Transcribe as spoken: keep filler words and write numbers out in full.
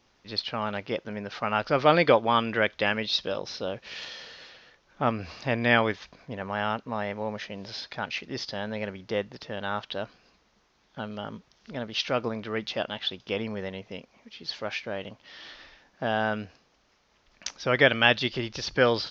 just trying to get them in the front arc. I've only got one direct damage spell, so um, and now with you know my aunt, my War Machines can't shoot this turn. They're going to be dead the turn after. I'm um, going to be struggling to reach out and actually get him with anything, which is frustrating. Um, so I go to Magic. He dispels